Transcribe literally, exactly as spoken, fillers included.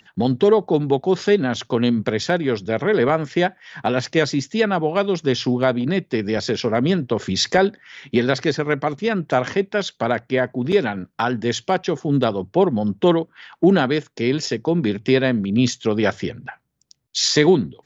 Montoro convocó cenas con empresarios de relevancia a las que asistían abogados de su gabinete de asesoramiento fiscal y en las que se repartían tarjetas para que acudieran al despacho fundado por Montoro una vez que él se convirtiera en ministro de Hacienda. Segundo,